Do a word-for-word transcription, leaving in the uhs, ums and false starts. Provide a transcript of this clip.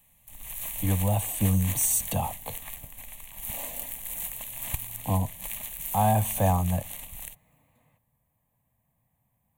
you're left feeling stuck. Well, I have found that